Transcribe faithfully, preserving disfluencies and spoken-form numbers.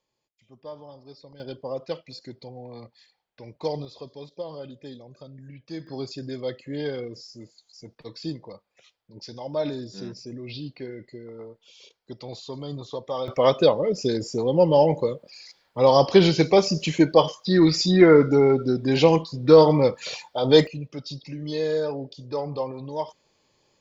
Tu peux pas avoir un vrai sommeil réparateur puisque ton, euh, ton corps ne se repose pas en réalité. Il est en train de lutter pour essayer d'évacuer euh, ce- cette toxine, quoi. Donc c'est normal et c'est Hmm. c'est logique euh, que, que ton sommeil ne soit pas réparateur. Ouais, c'est c'est vraiment marrant, quoi. Alors après, je sais pas si tu fais partie aussi euh, de, de- des gens qui dorment avec une petite lumière ou qui dorment dans le noir.